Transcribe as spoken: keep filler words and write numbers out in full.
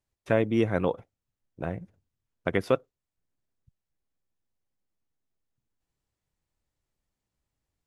chai bia Hà Nội. Đấy là cái suất.